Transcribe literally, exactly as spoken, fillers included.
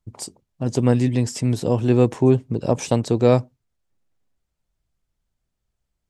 Also mein Lieblingsteam ist auch Liverpool, mit Abstand sogar.